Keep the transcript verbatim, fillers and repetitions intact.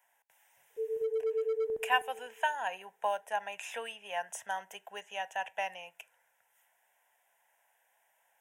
Cafodd y ddau wybod am eu llwyddiant mewn digwyddiad arbennig.